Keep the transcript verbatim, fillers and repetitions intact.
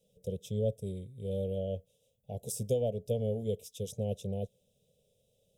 trećivati, jer ako si dobar u tome uvijek ćeš naći način.